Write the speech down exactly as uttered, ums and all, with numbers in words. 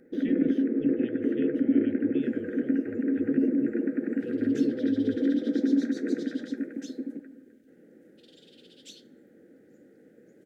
seves contribucions a l'anatomia dels ossos i músculs són molt valuoses.